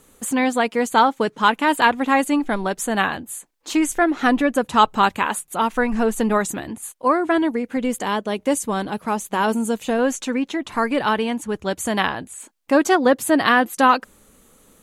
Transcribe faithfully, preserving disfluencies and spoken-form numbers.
Listeners like yourself with podcast advertising from Libsyn Ads. Choose from hundreds of top podcasts offering host endorsements, or run a reproduced ad like this one across thousands of shows to reach your target audience with Libsyn Ads. Go to libsyn ads dot com.